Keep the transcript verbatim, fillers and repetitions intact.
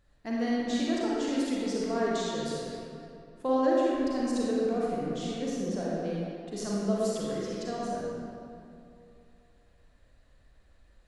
And then she does not choose to disoblige Joseph, for although she pretends to look above him, she listens only to some love stories he tells her.